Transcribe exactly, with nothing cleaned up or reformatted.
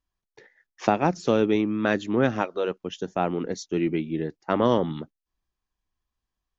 فقط صاحب این مجموعه حق داره پشت فرمون استوری بگیره. تمام.